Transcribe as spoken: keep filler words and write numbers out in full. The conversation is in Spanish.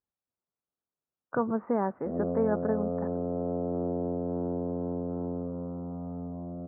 ¿Cómo se hace? Eso te iba a preguntar.